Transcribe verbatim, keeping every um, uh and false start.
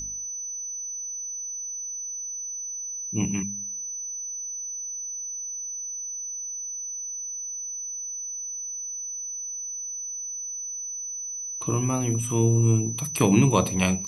응, 응. 그럴 만한 요소는 딱히 없는 것 같아. 그냥